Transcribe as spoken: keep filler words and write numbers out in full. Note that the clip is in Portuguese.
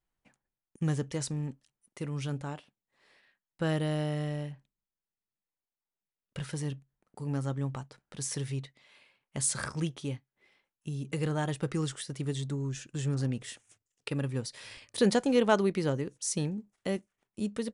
Mas apetece-me ter um jantar para, para fazer cogumelos à abelhão pato, para servir essa relíquia e agradar as papilas gustativas dos, dos meus amigos, que é maravilhoso. Portanto, já tinha gravado o episódio, sim, uh, e depois